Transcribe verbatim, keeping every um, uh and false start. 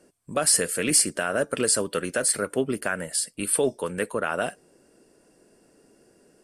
Va ser felicitada per les autoritats republicanes i fou condecorada